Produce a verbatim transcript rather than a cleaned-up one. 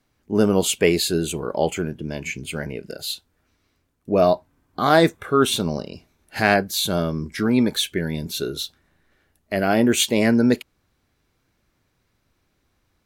liminal spaces or alternate dimensions or any of this. Well, I've personally had some dream experiences, and I understand the mechanics.